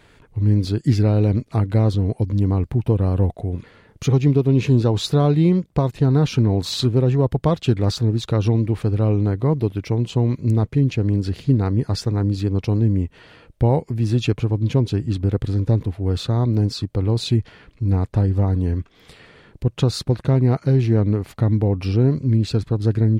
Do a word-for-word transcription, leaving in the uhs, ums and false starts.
pomiędzy Izraelem a Gazą od niemal półtora roku. Przechodzimy do doniesień z Australii. Partia Nationals wyraziła poparcie dla stanowiska rządu federalnego dotyczącą napięcia między Chinami a Stanami Zjednoczonymi po wizycie przewodniczącej Izby Reprezentantów U S A Nancy Pelosi na Tajwanie. Podczas spotkania ASEAN w Kambodży minister spraw zagranicznych